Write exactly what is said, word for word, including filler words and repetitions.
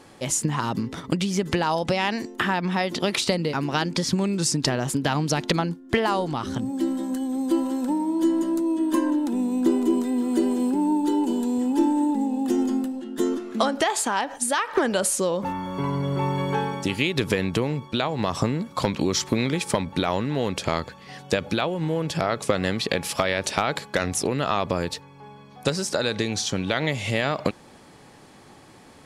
Essen haben. Und diese Blaubeeren haben halt Rückstände am Rand des Mundes hinterlassen. Darum sagte man blau machen. Und deshalb sagt man das so. Die Redewendung blau machen kommt ursprünglich vom blauen Montag. Der blaue Montag war nämlich ein freier Tag, ganz ohne Arbeit. Das ist allerdings schon lange her und